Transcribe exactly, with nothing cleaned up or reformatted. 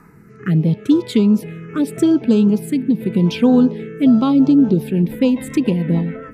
and their teachings are still playing a significant role in binding different faiths together.